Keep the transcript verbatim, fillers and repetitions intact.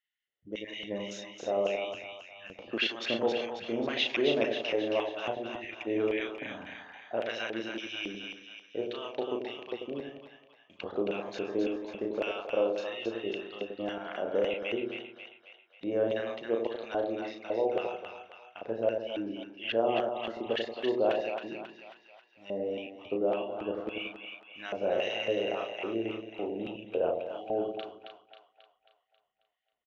Bem região central aí. Aqui costuma ser um pouquinho mais frio, né? Porque aí no armário eu, eu, apesar de que eu tô há pouco tempo aqui, né? Em Portugal, não sei se eu contei para vocês, eu tô aqui há dez meses e eu ainda não tive a oportunidade de visitar o Algarve. Apesar de já conheci bastante lugares aqui é, em Portugal, já fui em Nazaré, Aveiro, Coimbra, Porto.